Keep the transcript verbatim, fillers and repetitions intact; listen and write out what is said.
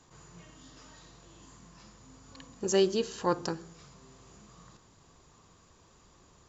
зайди в фото